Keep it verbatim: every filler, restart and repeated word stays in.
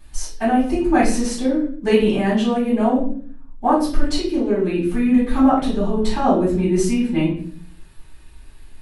And I think my sister, Lady Angela, you know, wants particularly for you to come up to the hotel with me this evening.